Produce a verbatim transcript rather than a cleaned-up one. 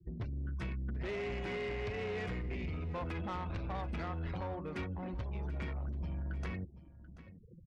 Baby, but my heart got hold of you.